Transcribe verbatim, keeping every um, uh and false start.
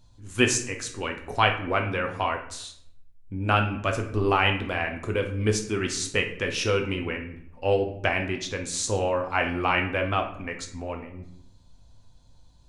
This exploit quite won their hearts. None but a blind man could have missed the respect they showed me when, all bandaged and sore, I lined them up next morning.